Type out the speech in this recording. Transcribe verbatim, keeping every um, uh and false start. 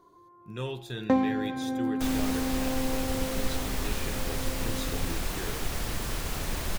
Knowlton married Stuart's daughter Catherine, and his condition was instantly cured.